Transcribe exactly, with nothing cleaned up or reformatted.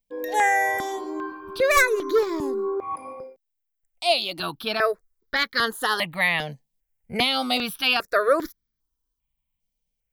Try again. There you go, kiddo. Back on solid ground. Now maybe stay off the roof.